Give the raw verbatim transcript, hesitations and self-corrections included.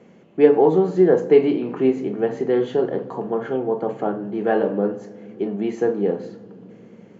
We have also seen a steady increase in residential and commercial waterfront developments in recent years.